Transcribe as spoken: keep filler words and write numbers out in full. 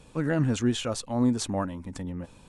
A telegram has reached us only this morning, continued